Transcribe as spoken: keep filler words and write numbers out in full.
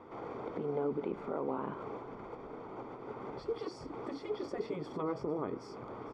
be nobody for a while. Did she just, did she just say she used fluorescent lights?